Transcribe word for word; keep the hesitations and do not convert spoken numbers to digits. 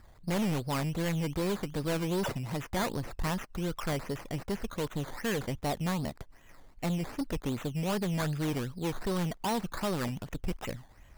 Many a one during the days of the Revolution has doubtless passed through a crisis as difficult as hers at that moment, and the sympathies of more than one reader will fill in all the coloring of the picture,